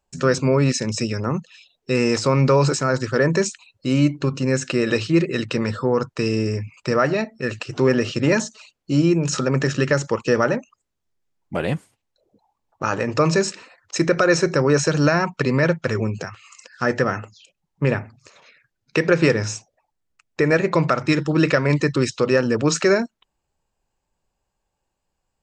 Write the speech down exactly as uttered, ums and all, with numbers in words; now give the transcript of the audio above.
Esto es muy sencillo, ¿no? Eh, son dos escenarios diferentes y tú tienes que elegir el que mejor te, te vaya, el que tú elegirías y solamente explicas por qué, ¿vale? ¿Vale? Vale, entonces, si te parece, te voy a hacer la primera pregunta. Ahí te va. Mira, ¿qué prefieres? ¿Tener que compartir públicamente tu historial de búsqueda